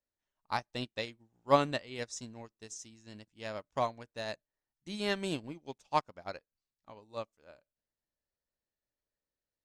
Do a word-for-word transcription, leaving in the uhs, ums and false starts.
I think they run the A F C North this season. If you have a problem with that, D M me and we will talk about it. I would love for that.